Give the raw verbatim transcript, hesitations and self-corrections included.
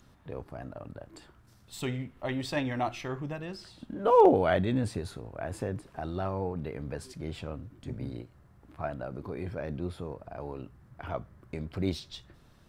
they'll find out that. So you, are you saying you're not sure who that is? No, I didn't say so. I said allow the investigation to be found out, because if I do so, I will have impeached